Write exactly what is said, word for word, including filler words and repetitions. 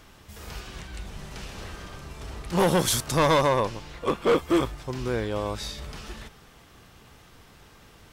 오 좋다. 좋네 야씨.